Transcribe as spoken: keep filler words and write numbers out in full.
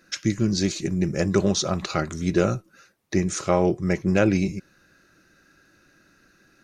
spiegeln sich in dem Änderungsantrag wider, den Frau McNally